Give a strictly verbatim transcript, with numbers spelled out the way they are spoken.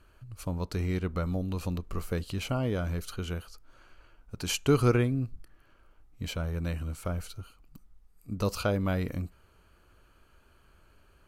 van wat de Heere bij monden van de profeet Jesaja heeft gezegd. Het is te gering, Jesaja negenenvijftig, dat gij mij een